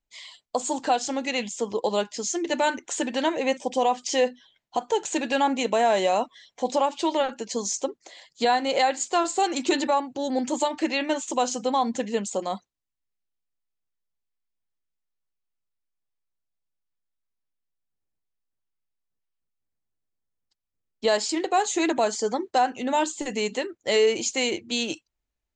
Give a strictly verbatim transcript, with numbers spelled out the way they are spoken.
Asıl karşılama görevlisi olarak çalıştım. Bir de ben kısa bir dönem evet fotoğrafçı, hatta kısa bir dönem değil bayağı ya, fotoğrafçı olarak da çalıştım. Yani eğer istersen ilk önce ben bu muntazam kariyerime nasıl başladığımı anlatabilirim sana. Ya şimdi ben şöyle başladım. Ben üniversitedeydim. Ee, işte bir